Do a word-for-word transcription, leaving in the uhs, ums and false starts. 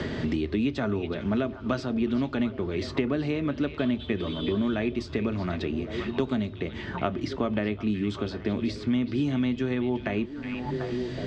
दिए तो ये चालू हो गए, मतलब बस अब ये दोनों कनेक्ट हो गए। स्टेबल है मतलब कनेक्ट है, दोनों दोनों लाइट स्टेबल होना चाहिए तो कनेक्ट है। अब इसको आप डायरेक्टली यूज़ कर सकते हैं। और इसमें भी हमें जो है वो टाइप